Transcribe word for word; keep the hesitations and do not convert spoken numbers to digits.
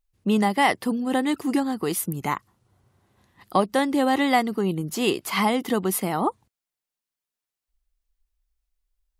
미나가 동물원을 구경하고 있습니다. 어떤 대화를 나누고 있는지 잘 들어보세요.